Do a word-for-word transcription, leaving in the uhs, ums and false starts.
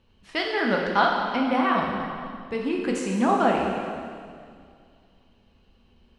Fiddler looked up and down, but he could see nobody.